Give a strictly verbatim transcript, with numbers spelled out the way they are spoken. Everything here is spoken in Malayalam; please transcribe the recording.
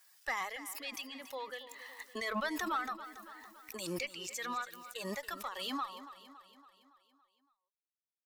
പാരന്റ്സ് മീറ്റിംഗിന് പോകൽ നിർബന്ധമാണോ? നിന്റെ ടീച്ചർമാർ എന്തൊക്കെ പറയുമായും?